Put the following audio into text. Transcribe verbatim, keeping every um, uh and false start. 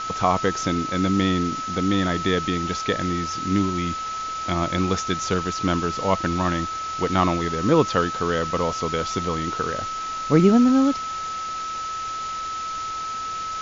topics, and, and the main the main idea being just getting these newly uh, enlisted service members off and running with not only their military career but also their civilian career. Were you in the military?